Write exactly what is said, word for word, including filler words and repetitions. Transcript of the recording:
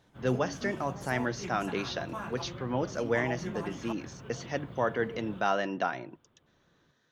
The Western Alzheimer's Foundation, which promotes awareness of the disease, is headquartered in Ballindine.